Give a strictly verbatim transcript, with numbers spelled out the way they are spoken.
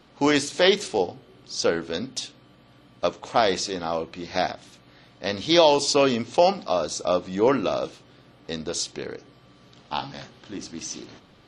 who is faithful servant of Christ in our behalf. And he also informed us of your love in the Spirit. Amen. Please be seated.